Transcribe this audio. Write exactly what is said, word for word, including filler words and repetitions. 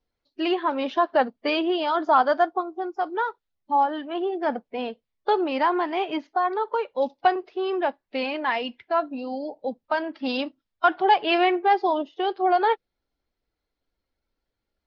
इसलिए हमेशा करते ही हैं, और ज्यादातर फंक्शन सब ना हॉल में ही करते हैं। तो मेरा मन है इस बार ना कोई ओपन थीम रखते हैं, नाइट का व्यू, ओपन थीम। और थोड़ा इवेंट में सोच रही हूँ थोड़ा ना